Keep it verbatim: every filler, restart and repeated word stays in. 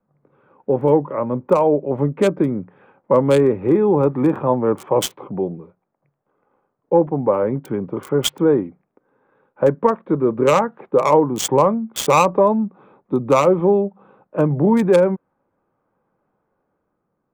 Of ook aan een touw of een ketting, waarmee heel het lichaam werd vastgebonden. Openbaring twintig vers twee. Hij pakte de draak, de oude slang, Satan, de duivel, en boeide hem